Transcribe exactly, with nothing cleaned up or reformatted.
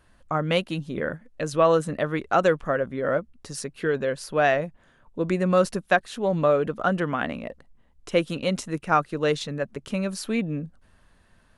are making here, as well as in every other part of Europe, to secure their sway, will be the most effectual mode of undermining it, taking into the calculation that the King of Sweden